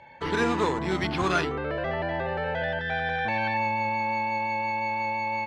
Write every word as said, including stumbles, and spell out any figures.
触れるぞ劉備兄弟。